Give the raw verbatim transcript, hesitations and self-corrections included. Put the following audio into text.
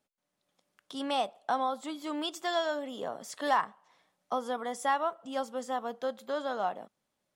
Quimet, amb els ulls humits de l'alegria, és clar, els abraçava i els besava a tots dos alhora.